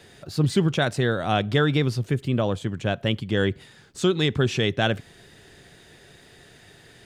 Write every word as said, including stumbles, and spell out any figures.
Some super chats here. Uh, Gary gave us a fifteen dollars super chat. Thank you, Gary. Certainly appreciate that. If